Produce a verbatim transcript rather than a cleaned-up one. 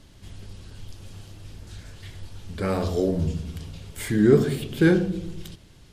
Darum fürchte